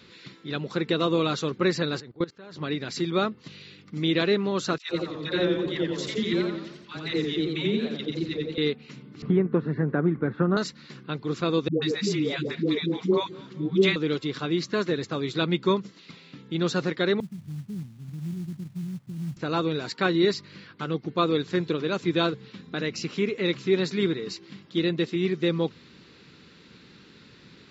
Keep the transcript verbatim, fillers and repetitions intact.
y la mujer que ha dado la sorpresa en las encuestas, Marina Silva. Miraremos hacia la frontera de Turquía por Siria, más de cien mil, aquí dice que ciento sesenta mil personas han cruzado desde Siria al territorio turco, huyendo de los yihadistas del Estado Islámico, y nos acercaremos instalado en las calles, han ocupado el centro de la ciudad para exigir elecciones libres, quieren decidir democráticamente